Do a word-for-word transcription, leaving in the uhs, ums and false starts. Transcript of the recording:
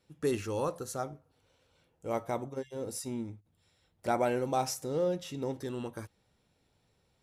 P J, sabe? Eu acabo ganhando, assim, trabalhando bastante, não tendo uma carteira.